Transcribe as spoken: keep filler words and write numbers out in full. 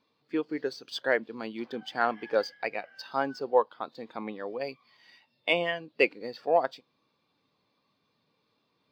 feel free to subscribe to my YouTube channel because I got tons of more content coming your way. And thank you guys for watching.